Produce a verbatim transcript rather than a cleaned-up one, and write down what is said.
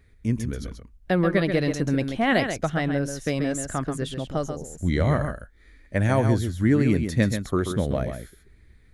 intimism. And we're, we're going to get into the mechanics behind those famous compositional puzzles. We are. And how his really intense personal life